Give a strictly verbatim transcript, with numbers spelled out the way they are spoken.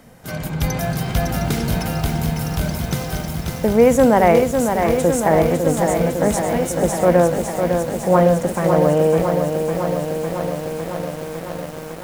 The reason that I reason that I actually started this business in the first place was sort of, sort of wanting to find a way.